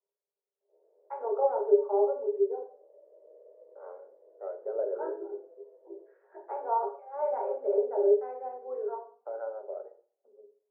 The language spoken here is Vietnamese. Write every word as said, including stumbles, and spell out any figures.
Anh có câu nào kiểu khó hơn một tí không? À, rồi trả lời được đi. Anh có, hay là em để em trả lời sai cho anh vui được không? Thôi thôi thôi bỏ đi.